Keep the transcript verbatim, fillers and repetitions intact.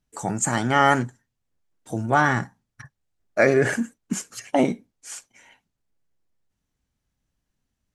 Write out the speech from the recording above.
ของสายงานผมว่าเออใช่